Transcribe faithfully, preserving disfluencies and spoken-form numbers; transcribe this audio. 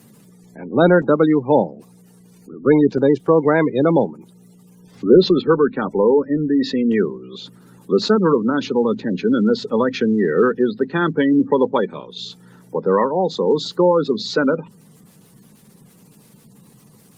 And Leonard W. Hall. We'll bring you today's program in a moment. This is Herbert Kaplow, N B C News. The center of national attention in this election year is the campaign for the White House. But there are also scores of Senate